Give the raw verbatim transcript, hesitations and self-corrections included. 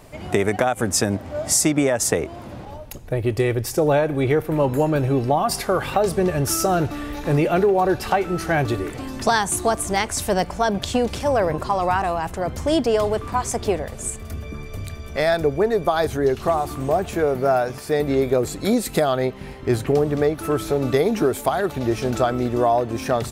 David Gottfredson, C B S eight. Thank you, David. Still ahead, we hear from a woman who lost her husband and son in the underwater Titan tragedy. Plus, what's next for the Club Q killer in Colorado after a plea deal with prosecutors? And a wind advisory across much of uh, San Diego's East County is going to make for some dangerous fire conditions. I'm meteorologist Sean